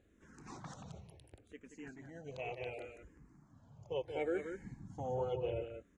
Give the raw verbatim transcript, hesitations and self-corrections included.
As you can see under here, we have a little cover for the